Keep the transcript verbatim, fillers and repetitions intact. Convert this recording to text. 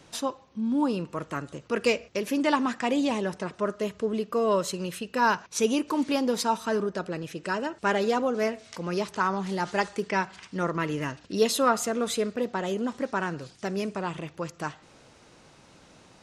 Eso muy importante, porque el fin de las mascarillas en los transportes públicos significa seguir cumpliendo esa hoja de ruta planificada para ya volver, como ya estábamos, en la práctica normalidad. Y eso hacerlo siempre para irnos preparando también para las respuestas